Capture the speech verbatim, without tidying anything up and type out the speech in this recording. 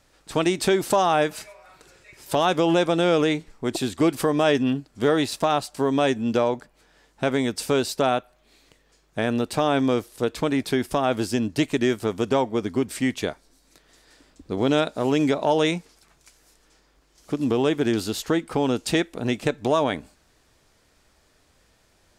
twenty-two five. five eleven early, which is good for a maiden. Very fast for a maiden dog, having its first start. And the time of uh, twenty-two five is indicative of a dog with a good future. The winner, Alinga Ollie. Couldn't believe it. He was a street corner tip and he kept blowing.